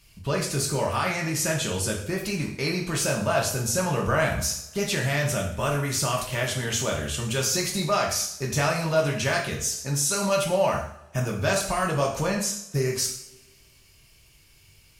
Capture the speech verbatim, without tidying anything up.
Place to score high-end essentials at fifty to eighty percent less than similar brands. Get your hands on buttery soft cashmere sweaters from just sixty bucks, Italian leather jackets, and so much more. And the best part about Quince, they ex-